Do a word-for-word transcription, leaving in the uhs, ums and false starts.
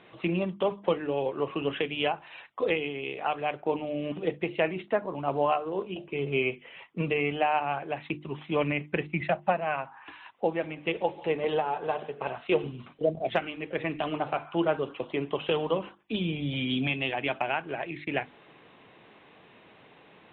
cimientos, pues lo, lo suyo sería eh, hablar con un especialista, con un abogado y que dé la, las instrucciones precisas para, obviamente, obtener la, la reparación. O sea, a mí me presentan una factura de ochocientos euros y me negaría a pagarla. Y si la